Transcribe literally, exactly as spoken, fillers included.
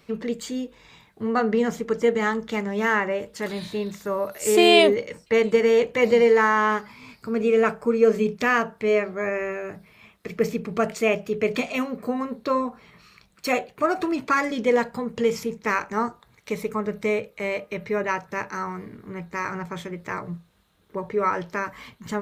semplici, un bambino si potrebbe anche annoiare, cioè nel senso Sì, eh, perdere, perdere la, come dire, la curiosità per, eh, per questi pupazzetti, perché è un conto, cioè quando tu mi parli della complessità, no? Che secondo te è, è più adatta a un- un'età, a una fascia d'età un po' più alta, diciamo